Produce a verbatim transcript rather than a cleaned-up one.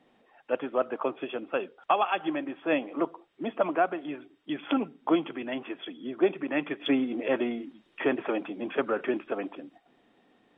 That is what the Constitution says. Our argument is saying, look, Mister Mugabe is, is soon going to be ninety-three. He's going to be ninety-three in early twenty seventeen, in February twenty seventeen.